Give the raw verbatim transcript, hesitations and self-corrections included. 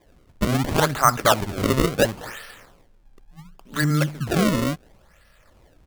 we want to talk about it a little bit, but remember,